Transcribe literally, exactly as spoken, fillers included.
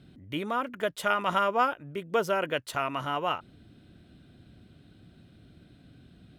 डिमार्ट् गच्छामः वा बिग्बज़ार् गच्छामः वा?